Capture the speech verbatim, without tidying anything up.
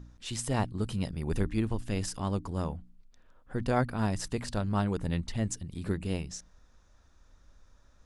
She sat looking at me with her beautiful face all aglow, her dark eyes fixed on mine with an intense and eager gaze.